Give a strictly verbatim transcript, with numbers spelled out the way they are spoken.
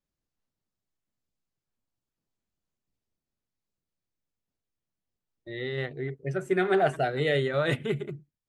Eh, uy, esa sí no me la sabía yo, eh.